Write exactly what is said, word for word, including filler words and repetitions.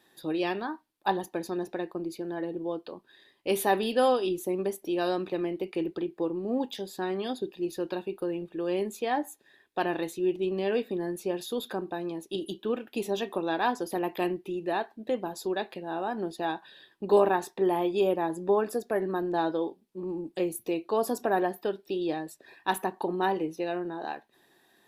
Soriana a las personas para condicionar el voto. Es sabido y se ha investigado ampliamente que el P R I por muchos años utilizó tráfico de influencias para recibir dinero y financiar sus campañas. Y, y tú quizás recordarás, o sea, la cantidad de basura que daban, o sea, gorras, playeras, bolsas para el mandado, este, cosas para las tortillas, hasta comales llegaron a dar.